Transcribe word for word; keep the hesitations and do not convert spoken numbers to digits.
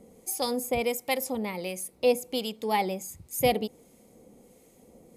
Son seres personales, espirituales, servicios.